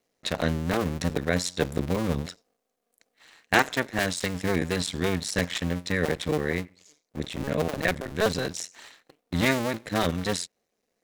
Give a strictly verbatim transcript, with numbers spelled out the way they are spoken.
to unknown to the rest of the world. After passing through this rude section of territory, which no one ever visits, you would come to